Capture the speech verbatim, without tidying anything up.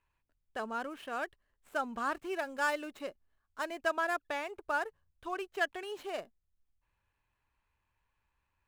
તમારું શર્ટ સંભારથી રંગાયેલું છે અને તમારા પેન્ટ પર થોડી ચટણી છે.